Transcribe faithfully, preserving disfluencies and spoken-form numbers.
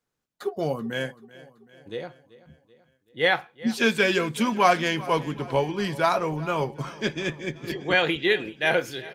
Come on, man. Yeah. Yeah. You should say, yo, Tupac ain't fuck with the police. I don't know. Well, he didn't. That was